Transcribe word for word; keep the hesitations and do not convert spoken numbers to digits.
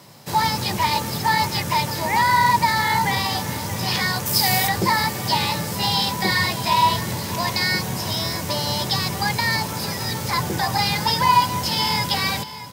Point your pen, point your pen to run away, to help turtle talk and save the day. We're not too big and we're not too tough, but when we work together